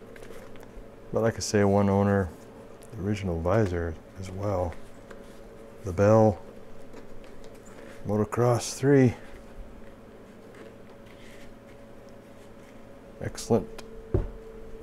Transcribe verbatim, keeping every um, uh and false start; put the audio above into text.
But like I say, one owner, the original visor as well. The Bell Motocross three. Excellent